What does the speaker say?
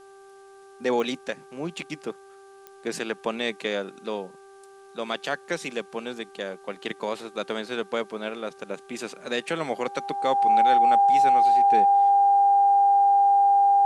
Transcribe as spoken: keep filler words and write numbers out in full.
de bolita, muy chiquito, que se le pone que lo, lo machacas y le pones de que a cualquier cosa, también se le puede poner hasta las pizzas. De hecho, a lo mejor te ha tocado ponerle alguna pizza, no sé si te